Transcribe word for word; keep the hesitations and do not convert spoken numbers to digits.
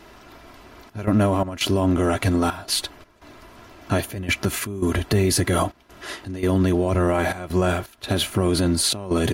I don't know how much longer I can last. I finished the food days ago, and the only water I have left has frozen solid